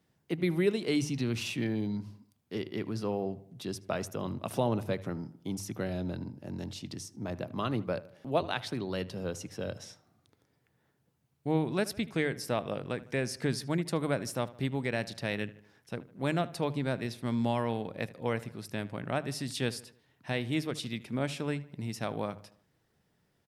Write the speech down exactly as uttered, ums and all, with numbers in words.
It'd be really easy to assume it, it was all just based on a flow-on effect from Instagram and, and then she just made that money. But what actually led to her success? Well, let's be clear at the start though. Like there's, because when you talk about this stuff, people get agitated. It's like, we're not talking about this from a moral eth- or ethical standpoint, right? This is just, hey, here's what she did commercially and here's how it worked.